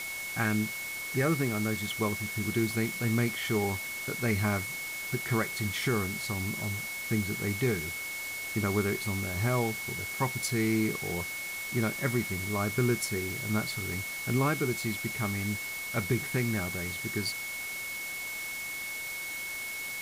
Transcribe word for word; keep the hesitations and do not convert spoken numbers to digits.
And the other thing I notice wealthy people do is they, they make sure that they have the correct insurance on, on things that they do. You know, whether it's on their health or their property or, you know, everything, liability and that sort of thing. And liability is becoming a big thing nowadays because